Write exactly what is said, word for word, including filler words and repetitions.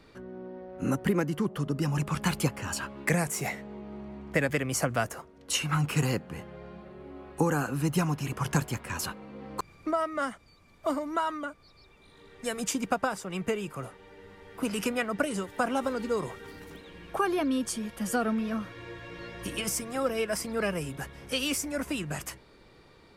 Ma prima di tutto dobbiamo riportarti a casa. Grazie per avermi salvato. Ci mancherebbe. Ora vediamo di riportarti a casa. Mamma! Oh, mamma! Gli amici di papà sono in pericolo. Quelli che mi hanno preso parlavano di loro. Quali amici, tesoro mio? Il signore e la signora Rabe. E il signor Filbert.